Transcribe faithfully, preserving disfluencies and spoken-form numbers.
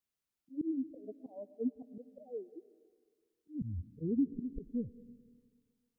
Meaning for the cause in public place. thirty-two percent.